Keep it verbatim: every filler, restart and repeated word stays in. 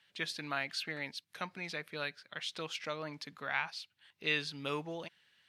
just in my experience, companies I feel like are still struggling to grasp is mobile.